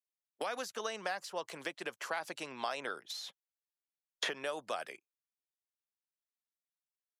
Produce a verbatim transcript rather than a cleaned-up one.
Why was Ghislaine Maxwell convicted of trafficking minors? To nobody.